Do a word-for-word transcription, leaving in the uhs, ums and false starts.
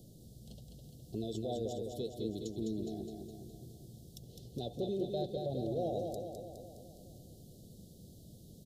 And those wires will fit in between there. Now putting it back up on the wall,